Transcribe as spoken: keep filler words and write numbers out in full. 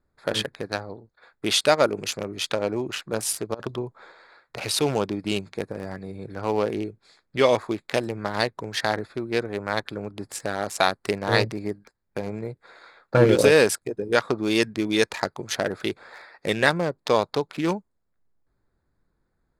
فرفشة كده وبيشتغلوا مش ما بيشتغلوش، بس برضه تحسّهم ودودين كده، يعني اللي هو إيه، يقف ويتكلّم معاك ومش عارف إيه ويرغي معاك لمدة ساعة، ساعتين إمم. عادي جدًا، فاهمني؟ أيوه، أيوه. ولُذاذ كده، بياخد ويدّي ويضحك ومش عارف إيه. إنّما بتوع طوكيو